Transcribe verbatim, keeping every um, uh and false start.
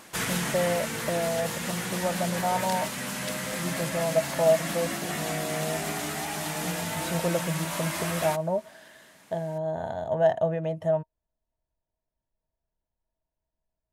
Mentre eh, per quanto riguarda Milano dico sono d'accordo su, su quello che dicono su Milano. Eh, vabbè, ovviamente non